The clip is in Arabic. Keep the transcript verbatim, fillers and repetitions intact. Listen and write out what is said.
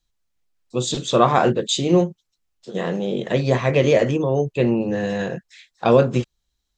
بص بصراحة الباتشينو، يعني أي حاجة ليه قديمة ممكن آه، أودي